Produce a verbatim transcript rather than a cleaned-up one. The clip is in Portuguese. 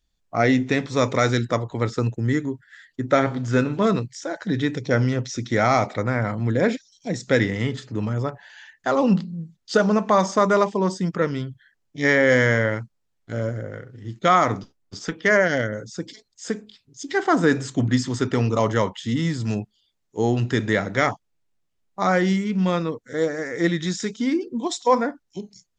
Aí, tempos atrás, ele estava conversando comigo e estava me dizendo, mano, você acredita que a minha psiquiatra, né, a mulher já é experiente e tudo mais lá, ela, um- semana passada, ela falou assim para mim, é, é, Ricardo, você quer, você quer, você, você quer fazer, descobrir se você tem um grau de autismo ou um T D A H? Aí, mano, é, ele disse que gostou, né?